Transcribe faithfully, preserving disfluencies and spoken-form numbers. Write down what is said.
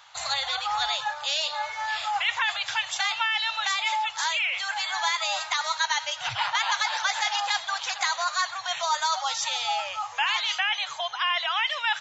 دماغم رو که دماغم رو به بالا باشه. بله بله خب الان